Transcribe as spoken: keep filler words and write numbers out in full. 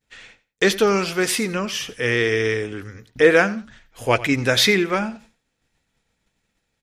Estos vecinos eh, eran Joaquín da Silva,